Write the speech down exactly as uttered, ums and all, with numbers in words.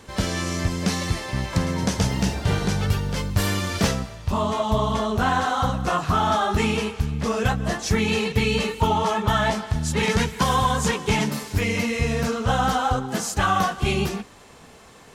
Pull out the holly, put up the tree before my spirit falls again. Fill up the stocking.